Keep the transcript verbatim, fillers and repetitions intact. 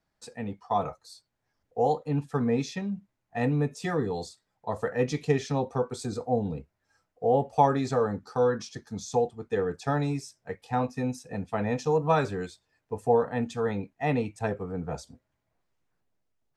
any products. All information and materials are for educational purposes only. All parties are encouraged to consult with their attorneys, accountants, and financial advisors before entering any type of investment.